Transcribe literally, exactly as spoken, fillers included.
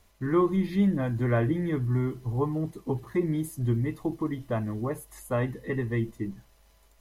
L'origine de la ligne bleue remonte aux prémices de Metropolitan West Side Elevated.